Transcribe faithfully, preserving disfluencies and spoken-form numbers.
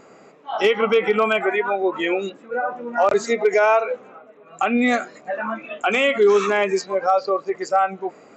एक रुपये किलो में गरीबों को गेहूं और इसी प्रकार अन्य अनेक योजनाएं जिसमें खास तौर से किसान को